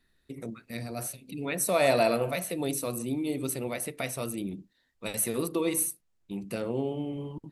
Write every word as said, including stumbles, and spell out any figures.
Então, é a relação que não é só ela, ela não vai ser mãe sozinha e você não vai ser pai sozinho. Vai ser os dois. Então,